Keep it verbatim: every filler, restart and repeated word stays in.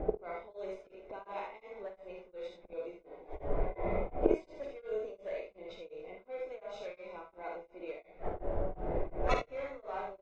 for our Holy Spirit God and blessing solution for your business. Here's just a few of the things that you can achieve, and hopefully I'll show you how throughout this video. Here in the live